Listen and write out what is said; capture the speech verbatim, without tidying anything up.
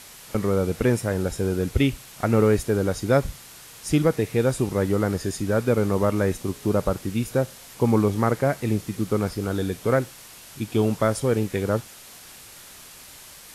En rueda de prensa en la sede del P R I, al noroeste de la ciudad, Silva Tejeda subrayó la necesidad de renovar la estructura partidista como los marca el Instituto Nacional Electoral, y que un paso era integrar